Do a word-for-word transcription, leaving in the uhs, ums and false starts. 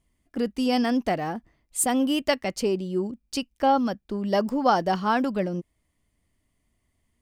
ಕೃತಿಯ ನಂತರ, ಸಂಗೀತ ಕಛೇರಿಯು ಚಿಕ್ಕ ಮತ್ತು ಲಘುವಾದ ಹಾಡುಗಳೊಂದಿಗೆ ಕೊನೆಗೊಳ್ಳುತ್ತದೆ.